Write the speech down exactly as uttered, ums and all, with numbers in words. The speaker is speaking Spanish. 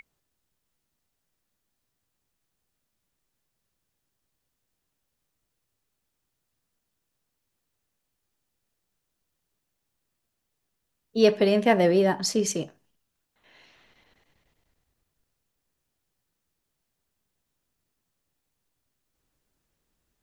Y experiencias de vida, sí, sí.